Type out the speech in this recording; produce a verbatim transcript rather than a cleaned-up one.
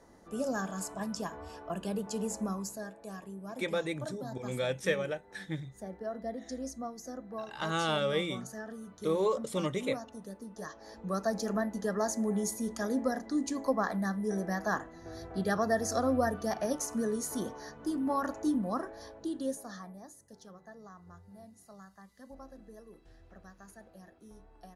di laras panjang organik jenis Mauser dari warga perbatasan. C P organik jenis Mauser Bolt Action seri G empat dua tiga tiga buatan Jerman tiga belas munisi kaliber tujuh koma enam milimeter didapat dari seorang warga ex milisi Timor Timur di Desa Hanes, Kecamatan Lamagnan Selatan, Kabupaten Belu, perbatasan R I